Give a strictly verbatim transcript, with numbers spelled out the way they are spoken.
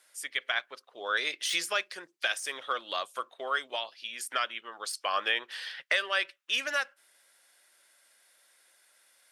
to get back with Corey. She's like confessing her love for Corey while he's not even responding. And like, even at